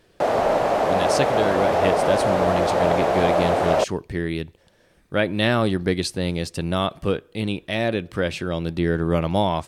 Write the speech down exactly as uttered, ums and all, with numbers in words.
When that secondary rut hits, that's when mornings are going to get good again for that short period. Right now, your biggest thing is to not put any added pressure on the deer to run them off,